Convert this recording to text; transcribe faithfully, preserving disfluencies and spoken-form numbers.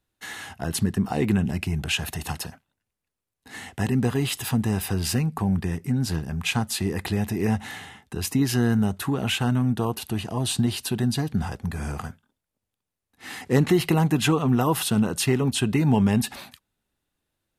als mit dem eigenen Ergehen beschäftigt hatte. Bei dem Bericht von der Versenkung der Insel im Tschadsee erklärte er, dass diese Naturerscheinung dort durchaus nicht zu den Seltenheiten gehöre. Endlich gelangte Joe im Lauf seiner Erzählung zu dem Moment,